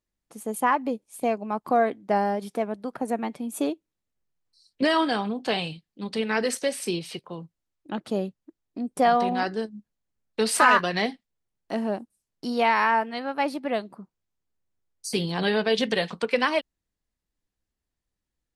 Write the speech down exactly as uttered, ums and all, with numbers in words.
Você sabe se tem alguma cor da, de tema do casamento em si? Não, não, não tem. Não tem nada específico. Ok. Não tem Então, nada. Eu a, saiba, né? aham. E a noiva vai de branco. Sim, a noiva vai de branco. Porque na